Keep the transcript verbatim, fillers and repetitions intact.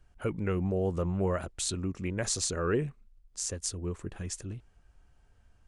"Hope no more than more absolutely necessary," said Sir Wilfrid hastily.